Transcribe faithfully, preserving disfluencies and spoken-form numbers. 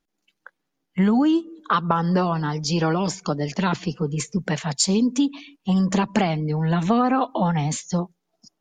Lui abbandona il giro losco del traffico di stupefacenti e intraprende un lavoro onesto.